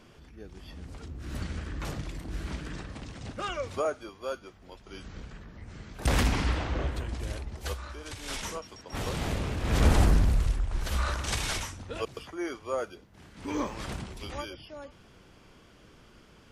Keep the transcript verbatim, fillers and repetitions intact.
Следующий. Сзади, сзади, смотрите. Да спереди не страшно, там сзади. Пошли сзади. Вот еще.